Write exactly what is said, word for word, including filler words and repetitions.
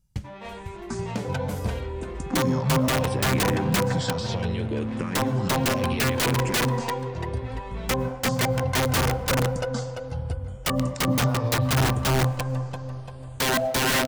Az egérem kisasszony nyugodtan, jónak megérjük.